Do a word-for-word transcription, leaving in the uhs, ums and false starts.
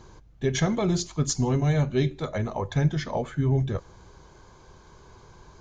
Der Cembalist Fritz Neumeier regte eine authentische Aufführung der